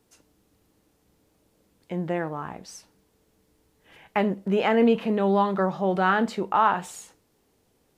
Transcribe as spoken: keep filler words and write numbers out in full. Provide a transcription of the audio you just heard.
in their lives. And the enemy can no longer hold on to us